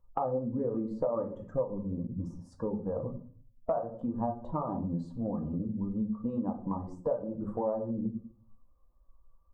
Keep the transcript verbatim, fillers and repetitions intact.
I am really sorry to trouble you, Missus Scoville, but if you have time this morning, will you clean up my study before I leave?